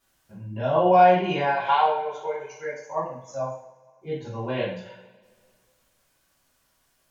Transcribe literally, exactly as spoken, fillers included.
No idea how he was going to transform himself into the wind.